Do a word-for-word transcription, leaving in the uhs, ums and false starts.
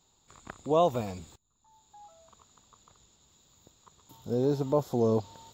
Well then. It is a buffalo.